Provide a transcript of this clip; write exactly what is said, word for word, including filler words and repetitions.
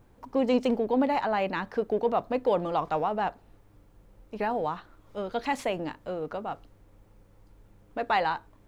กูจริงๆกูก็ไม่ได้อะไรนะคือกูก็แบบไม่โกรธมึงหรอกแต่ว่าแบบอีกแล้วเหรอวะเออก็แค่เซ็งอ่ะเออก็แบบไม่ไปละ